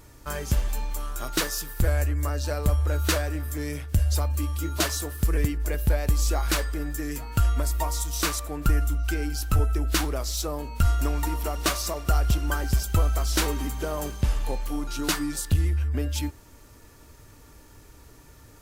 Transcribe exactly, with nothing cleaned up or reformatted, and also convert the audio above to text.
Até se fere, mas ela prefere ver. Sabe que vai sofrer e prefere se arrepender. Mais fácil se esconder do que expor teu coração. Não livra da saudade, mas espanta a solidão. Copo de uísque, mente